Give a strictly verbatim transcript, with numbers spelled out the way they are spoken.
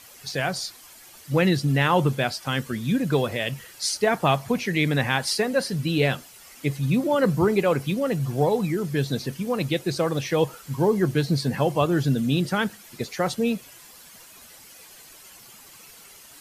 assess when is now the best time for you to go ahead, step up, put your name in the hat, send us a D M. If you want to bring it out, if you want to grow your business, if you want to get this out on the show, grow your business and help others in the meantime, because trust me,